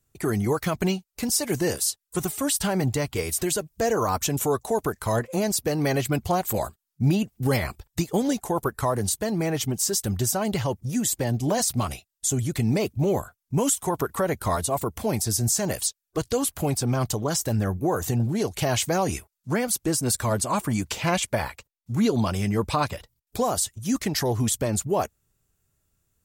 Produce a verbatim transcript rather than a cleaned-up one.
In your company, consider this. For the first time in decades, there's a better option for a corporate card and spend management platform. Meet Ramp, the only corporate card and spend management system designed to help you spend less money so you can make more. Most corporate credit cards offer points as incentives, but those points amount to less than their worth in real cash value. Ramp's business cards offer you cash back, real money in your pocket. Plus, you control who spends what,